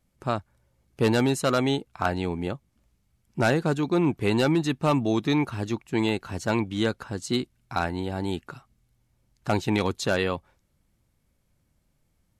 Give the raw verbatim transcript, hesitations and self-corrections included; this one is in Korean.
파 베냐민 사람이 아니오며 나의 가족은 베냐민 지파 모든 가족 중에 가장 미약하지 아니하니이까 당신이 어찌하여